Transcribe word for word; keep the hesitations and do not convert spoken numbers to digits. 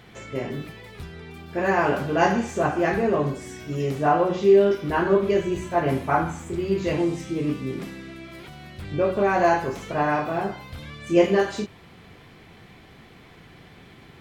ten král Vladislav Jagellonský založil na nově získaném panství Žehunský rybník. Dokládá to zpráva z třicátého